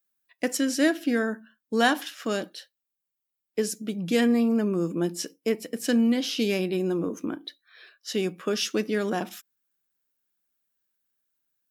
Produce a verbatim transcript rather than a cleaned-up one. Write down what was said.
It's as if your left foot is beginning the movement. It's, it's initiating the movement. So you push with your left